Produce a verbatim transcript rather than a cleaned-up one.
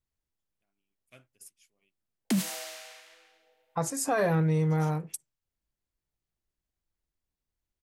فانتسي شويه. حاسسها يعني ما